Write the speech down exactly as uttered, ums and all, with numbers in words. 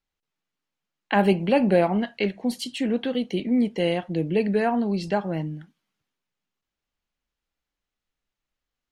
Avec Blackburn, elle constitue l'autorité unitaire de Blackburn with Darwen.